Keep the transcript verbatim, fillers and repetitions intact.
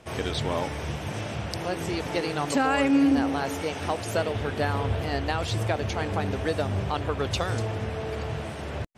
as well. Let's see if getting on the Time. board in that last game helps settle her down, and now she's got to try and find the rhythm on her return.